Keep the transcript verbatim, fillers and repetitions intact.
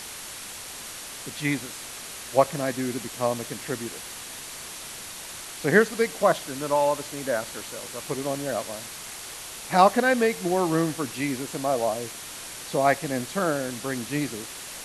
But Jesus, what can I do to become a contributor? So here's the big question that all of us need to ask ourselves. I'll put it on your outline. How can I make more room for Jesus in my life so I can in turn bring Jesus